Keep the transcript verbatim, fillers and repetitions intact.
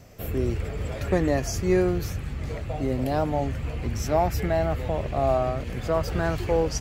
The twin S Us, the enameled exhaust manifold, uh, exhaust manifolds.